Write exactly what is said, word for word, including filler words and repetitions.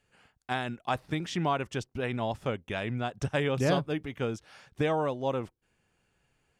And I think she might have just been off her game that day or yeah. something, because there were a lot of